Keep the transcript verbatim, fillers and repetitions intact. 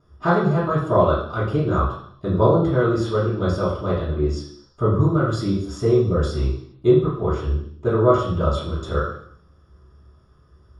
Having had my frolic, I came out, and voluntarily surrendered myself to my enemies, from whom I received the same mercy, in proportion, that a Russian does from a Turk.